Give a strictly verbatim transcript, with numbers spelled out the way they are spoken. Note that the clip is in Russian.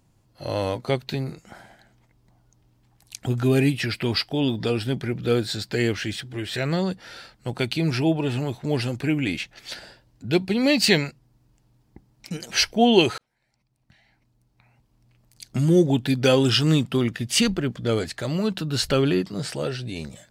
Как-то вы говорите, что в школах должны преподавать состоявшиеся профессионалы, но каким же образом их можно привлечь? Да, понимаете, в школах могут и должны только те преподавать, кому это доставляет наслаждение.